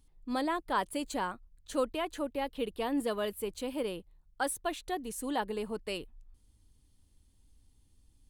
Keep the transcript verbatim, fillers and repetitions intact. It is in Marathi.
मला काचेच्या छोट्या छोट्या खिडक्यांजवळचे चेहरे अस्पष्ट दिसू लागले होते.